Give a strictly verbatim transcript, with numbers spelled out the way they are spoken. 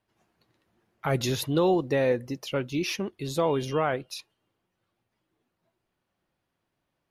I just know that the tradition is always right.